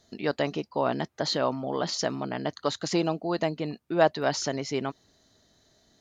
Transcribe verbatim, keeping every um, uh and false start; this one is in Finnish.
jotenkin koen, että se on mulle semmoinen, että koska siinä on kuitenkin yötyössä, niin siinä on